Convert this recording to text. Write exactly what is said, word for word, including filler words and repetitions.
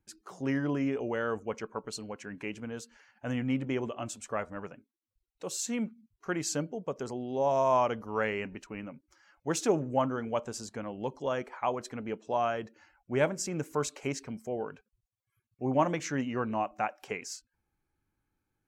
clearly aware of what your purpose and what your engagement is, and then you need to be able to unsubscribe from everything. Those seem pretty simple, but there's a lot of gray in between them. We're still wondering what this is going to look like, how it's going to be applied. We haven't seen the first case come forward. We want to make sure that you're not that case.